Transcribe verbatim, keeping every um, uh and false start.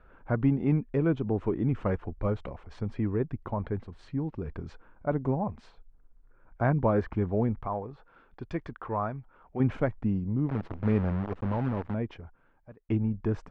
have been ineligible for any faithful post office since he read the contents of sealed letters at a glance, and by his clairvoyant powers detected crime, or in fact the movements of men and the phenomena of nature, at any distance.